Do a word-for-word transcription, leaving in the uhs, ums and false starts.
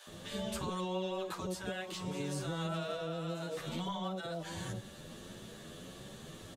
تو رو کتک میزد مادر